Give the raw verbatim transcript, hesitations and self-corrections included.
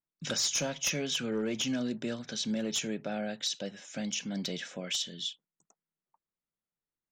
The structures were originally built as military barracks by the French Mandate forces.